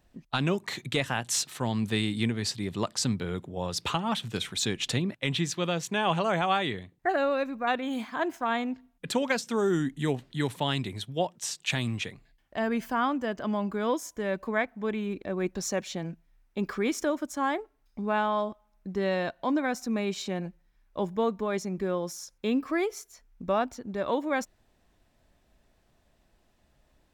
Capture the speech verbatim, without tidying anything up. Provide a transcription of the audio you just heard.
Anouk Gerrits from the University of Luxembourg was part of this research team, and she's with us now. Hello, how are you? Hello, everybody. I'm fine. Talk us through your, your findings. What's changing? Uh, we found that among girls, the correct body weight perception increased over time, while the underestimation of both boys and girls increased, but the overestimation